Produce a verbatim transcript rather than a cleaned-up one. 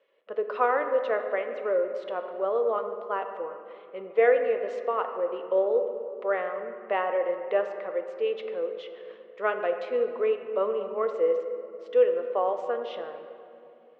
But the car in which our friends rode stopped well along the platform and very near the spot where the old, brown, battered, and dust-covered stagecoach, drawn by two great bony horses, stood in the fall sunshine.